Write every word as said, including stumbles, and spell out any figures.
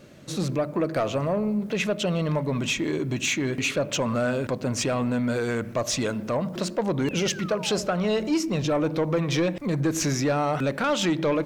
Z braku lekarza, no, te świadczenia nie mogą być, być świadczone potencjalnym pacjentom. To spowoduje, że szpital przestanie istnieć, ale to będzie decyzja lekarzy i to